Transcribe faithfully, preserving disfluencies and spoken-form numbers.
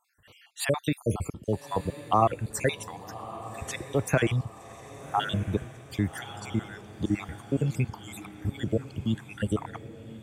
Celtic as a football club are entitled to take their time and to try to do their own conclusion who they want to be as a